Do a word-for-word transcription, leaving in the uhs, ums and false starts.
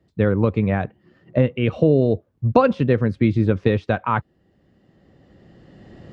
They're looking at a, a whole bunch of different species of fish that